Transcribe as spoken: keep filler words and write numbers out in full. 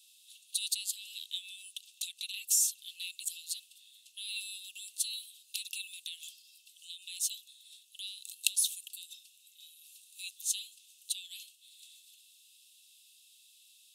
जो चाहिँ छ amount thirty lakh ninety thousand र यो रोड चाहिँ डेढ किलोमिटर लम्बाइ छ र दस फुटको विड्थ चाहिँ चौडाइ